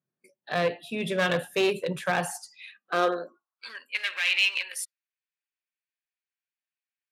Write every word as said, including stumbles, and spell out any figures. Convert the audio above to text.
a huge amount of faith and trust um, in the writing, in the